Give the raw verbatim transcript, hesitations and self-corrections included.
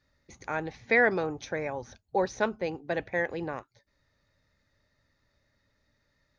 on pheromone trails or something, but apparently not.